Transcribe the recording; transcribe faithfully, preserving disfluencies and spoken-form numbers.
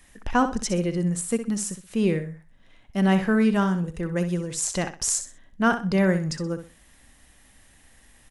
It palpitated in the sickness of fear, and I hurried on with irregular steps, not daring to look